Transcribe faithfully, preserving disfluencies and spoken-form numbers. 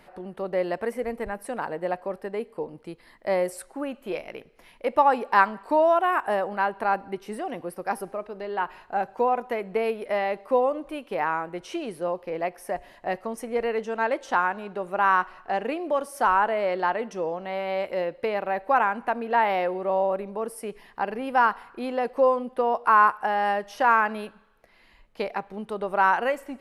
appunto del presidente nazionale della Corte dei Conti eh, Squitieri. E poi ancora eh, un'altra decisione, in questo caso proprio della eh, Corte dei eh, Conti, che ha deciso che l'ex eh, consigliere regionale Ciani dovrà eh, rimborsare la regione eh, per quarantamila euro. Rimborsi, arriva il conto a eh, Ciani, che appunto dovrà restituire